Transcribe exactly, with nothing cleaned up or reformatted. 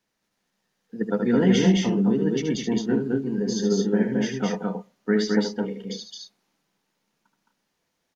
The population of the village is included in the civil parish of Bristol Caves.